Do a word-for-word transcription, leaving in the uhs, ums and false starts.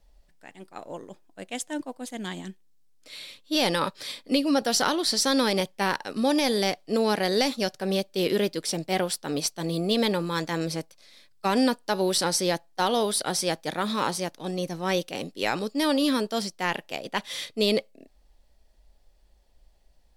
kanssa ollut oikeastaan koko sen ajan. Hienoa. Niin kuin mä tuossa alussa sanoin, että monelle nuorelle, jotka miettii yrityksen perustamista, niin nimenomaan tämmöiset kannattavuusasiat, talousasiat ja raha-asiat on niitä vaikeimpia, mutta ne on ihan tosi tärkeitä. Niin